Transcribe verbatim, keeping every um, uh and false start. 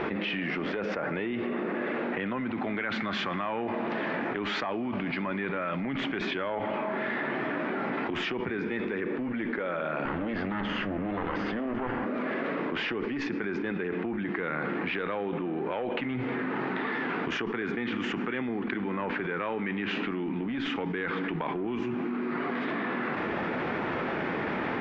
José Sarney, em nome do Congresso Nacional, eu saúdo de maneira muito especial o senhor Presidente da República, Luiz Inácio Lula da Silva, o senhor Vice-Presidente da República, Geraldo Alckmin, o senhor Presidente do Supremo Tribunal Federal, Ministro Luiz Roberto Barroso,